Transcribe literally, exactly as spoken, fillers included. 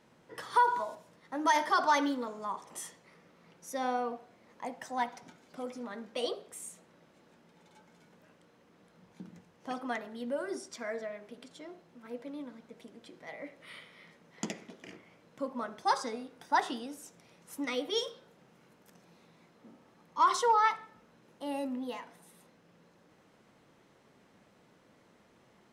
couple, and by a couple I mean a lot. So I collect Pokemon Banks, Pokemon Amiibos, Charizard and Pikachu. In my opinion, I like the Pikachu better. Pokemon plushie, plushies, Snivy, Oshawott, and Meowth.